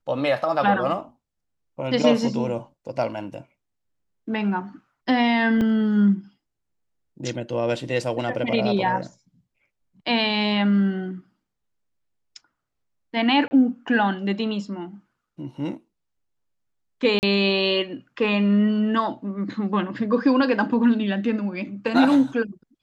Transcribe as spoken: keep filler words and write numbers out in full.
Pues mira, estamos de acuerdo, Claro. ¿no? Con el Sí, yo al sí, sí, sí. futuro, totalmente. Venga. Em, Dime tú, a ver si tienes ¿Qué alguna preparada por ahí. preferirías? Em, ¿tener un clon de ti mismo Ujú. que, que no, bueno, que coge uno que tampoco ni la entiendo muy bien. Tener un clon